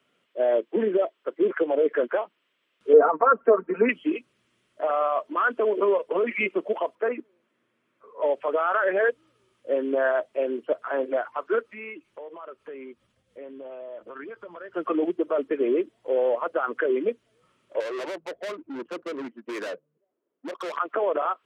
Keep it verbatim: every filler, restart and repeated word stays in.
guriga safiirka maraykanka ambassador delisi maanta wuxuu hoygiisa ku qabtay oo fagaaro ahayd xafladii oo maaragtay xorriyadda maraykanka loogu dabaaldegayay oo hadda aan ka imid oo laba boqol iyo soddon iyo sideedaad marka waxaan ka wadaa